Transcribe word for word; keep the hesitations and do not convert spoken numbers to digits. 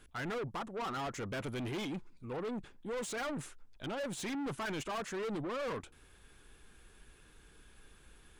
I know but one archer better than he, Loring, yourself, and I have seen the finest archery in the world.